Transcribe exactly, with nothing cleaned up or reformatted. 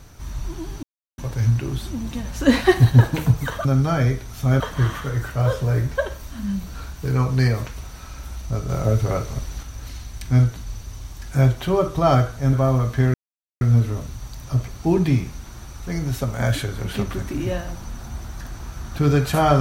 what the Hindus. Yes. In the night, scientists are very cross-legged. They don't kneel at the Artha. And at two o'clock, Baba appeared in his room. Of Udi, I think there's some ashes or something. Yeah. To the child.